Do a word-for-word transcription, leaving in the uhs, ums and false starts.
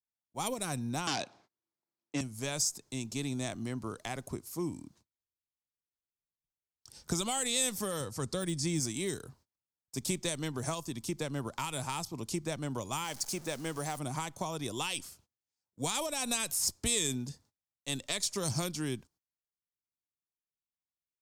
Why would I not invest in getting that member adequate food? Because I'm already in for, for thirty G's a year to keep that member healthy, to keep that member out of the hospital, to keep that member alive, to keep that member having a high quality of life. Why would I not spend an extra hundred